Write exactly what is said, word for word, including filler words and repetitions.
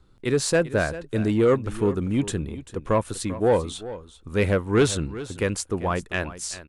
It is said that in the year before the mutiny, the prophecy was, "They have risen against the white ants."